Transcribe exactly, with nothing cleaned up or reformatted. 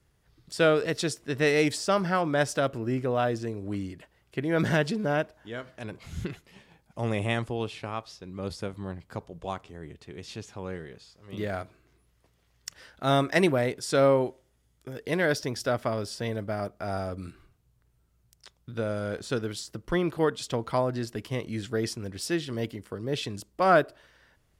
So it's just that they've somehow messed up legalizing weed. Can you imagine that? Yep. And only a handful of shops, and most of them are in a couple block area too. It's just hilarious. I mean, yeah. Um. Anyway, so the interesting stuff I was saying about um. The so the Supreme Court just told colleges they can't use race in the decision making for admissions, but